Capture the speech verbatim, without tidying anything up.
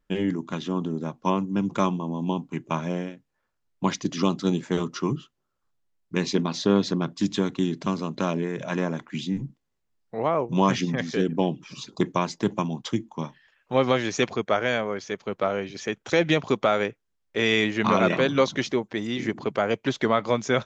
eu l'occasion de- d'apprendre, même quand ma maman préparait, moi j'étais toujours en train de faire autre chose. Ben, c'est ma sœur, c'est ma petite sœur qui de temps en temps allait, allait à la cuisine. Waouh! Moi, je me disais, bon, c'était pas, c'était pas mon truc, quoi. Moi, moi, je sais préparer, hein, ouais, je sais préparer, je sais très bien préparer. Et je me rappelle, Alors, lorsque j'étais au pays, je préparais plus que ma grande sœur.